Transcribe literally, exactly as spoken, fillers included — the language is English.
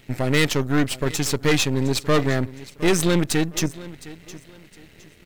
and financial groups' participation in this program is limited to